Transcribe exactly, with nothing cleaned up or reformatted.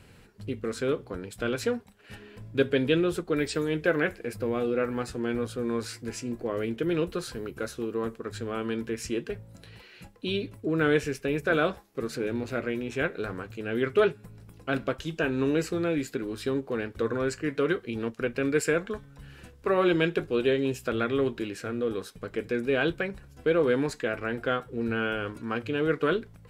y procedo con la instalación. Dependiendo de su conexión a internet, esto va a durar más o menos unos de cinco a veinte minutos. En mi caso duró aproximadamente siete. Y una vez está instalado, procedemos a reiniciar la máquina virtual. Alpaquita no es una distribución con entorno de escritorio y no pretende serlo. Probablemente podrían instalarlo utilizando los paquetes de Alpine, pero vemos que arranca una máquina virtual